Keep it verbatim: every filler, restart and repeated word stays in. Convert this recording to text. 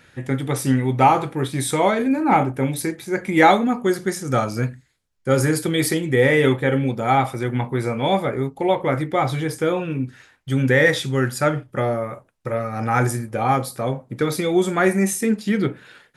Então, tipo assim, o dado por si só, ele não é nada. Então, você precisa criar alguma coisa com esses dados, né? Então, às vezes, estou meio sem ideia, eu quero mudar, fazer alguma coisa nova, eu coloco lá, tipo, a sugestão de um dashboard, sabe? Para para análise de dados e tal. Então, assim, eu uso mais nesse sentido.